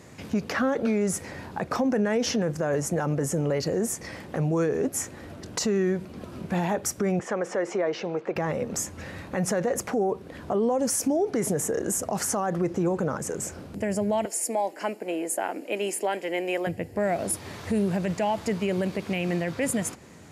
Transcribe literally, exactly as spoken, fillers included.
You can't use a combination of those numbers and letters and words to perhaps bring some association with the games. And so that's put a lot of small businesses offside with the organisers. There's a lot of small companies um, in East London in the Olympic boroughs who have adopted the Olympic name in their business.